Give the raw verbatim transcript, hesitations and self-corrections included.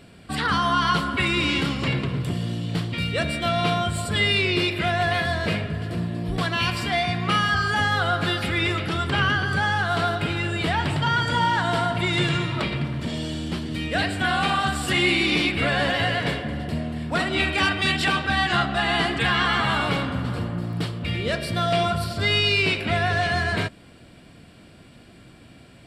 It's no